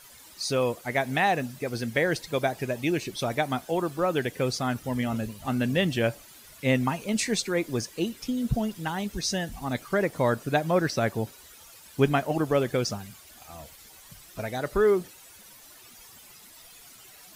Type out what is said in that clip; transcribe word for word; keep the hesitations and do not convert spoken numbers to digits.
So I got mad and I was embarrassed to go back to that dealership. So I got my older brother to co-sign for me on the on the Ninja, and my interest rate was eighteen point nine percent on a credit card for that motorcycle with my older brother co-signing. Wow. But I got approved.